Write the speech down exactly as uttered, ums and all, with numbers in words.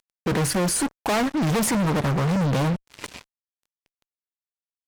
그래서 숲과 이해성목이라고 하는데